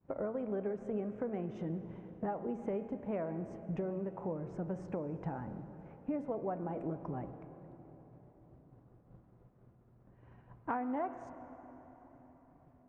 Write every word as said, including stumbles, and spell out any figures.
for early literacy information that we say to parents during the course of a story time. Here's what one might look like. Our next